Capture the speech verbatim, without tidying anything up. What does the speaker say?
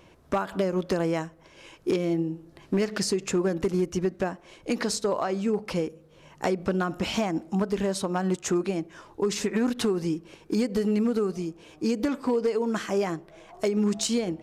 baaq dheer u diraya in meel ka soo joogan daliya dibadba inkastoo ay U K ay banaan bixeen ummadii reer Soomaaliya joogeen oo shucuurtoodii iyo dadnimadoodii iyo dalkooda ay u naxayaan ay muujiyeen